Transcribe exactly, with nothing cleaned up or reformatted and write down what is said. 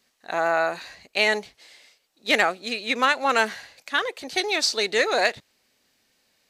Uh, and, you know, you, you might want to kind of continuously do it.